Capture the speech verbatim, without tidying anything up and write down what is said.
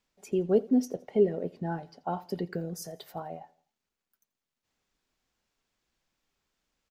He witnessed a pillow ignite after the girl set fire.